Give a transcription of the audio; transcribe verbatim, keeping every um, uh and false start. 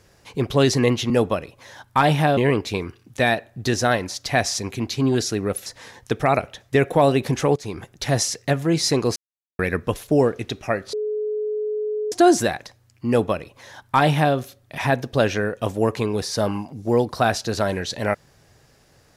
employs an engine, nobody. I have an engineering team that designs, tests, and continuously refines the product. Their quality control team tests every single operator before it departs. Who does that? Nobody. I have had the pleasure of working with some world-class designers and our